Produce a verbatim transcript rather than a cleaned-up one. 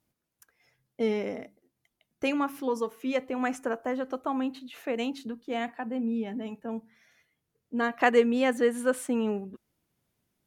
é, tem uma filosofia, tem uma estratégia totalmente diferente do que é a academia, né? Então, na academia, às vezes, assim,